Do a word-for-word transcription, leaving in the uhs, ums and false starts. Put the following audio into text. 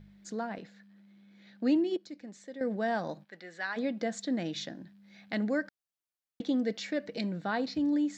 life. We need to consider well the desired destination and work on making the trip invitingly